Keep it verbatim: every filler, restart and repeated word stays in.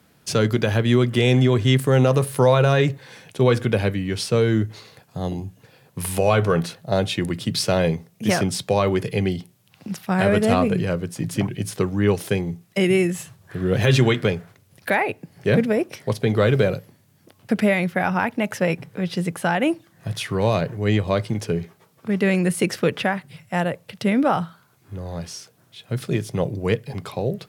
So good to have you again. You're here for another Friday. It's always good to have you. You're so um, vibrant, aren't you? We keep saying this yep. Inspire with Emmy Inspire avatar with Emmy. That you have. It's it's in, it's the real thing. It is. The real, how's your week been? Great. Yeah? Good week. What's been great about it? Preparing for our hike next week, which is exciting. That's right. Where are you hiking to? We're doing the six-foot track out at Katoomba. Nice. Hopefully it's not wet and cold.